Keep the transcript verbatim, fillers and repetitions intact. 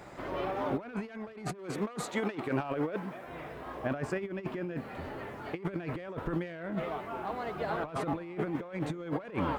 One of the young ladies who is most unique in Hollywood, and I say unique in that even a gala premiere, possibly even going to a wedding,